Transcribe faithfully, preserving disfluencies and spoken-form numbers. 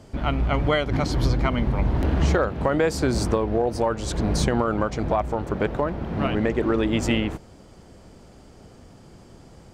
And, and where the customers are coming from. Sure. Coinbase is the world's largest consumer and merchant platform for Bitcoin. Right. We make it really easy